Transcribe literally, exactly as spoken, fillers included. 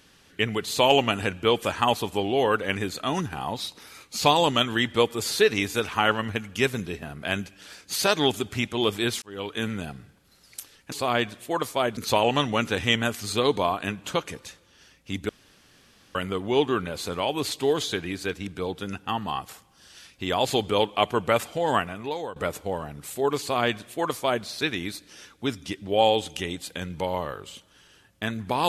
in which Solomon had built the house of the Lord and his own house, Solomon rebuilt the cities that Hiram had given to him and settled the people of Israel in them. Inside fortified, Solomon went to Hamath Zobah and took it. He built in the wilderness and all the store cities that he built in Hamath. He also built Upper Beth Horon and Lower Beth Horon, fortified, fortified cities with walls, gates, and bars. And Baal